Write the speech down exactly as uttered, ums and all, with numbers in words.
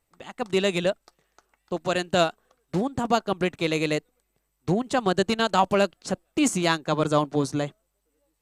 Backup दिलं गेलं. तोपर्यंत दोन धाबा कंप्लीट केले गेलेत. दोनच्या मदतीनं धावपळक छत्तीस या अंकावर जाऊन पोहोचलाय.